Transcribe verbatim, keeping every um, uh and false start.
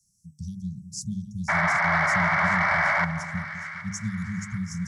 have a small presence on some of the other platforms, but it's not a huge presence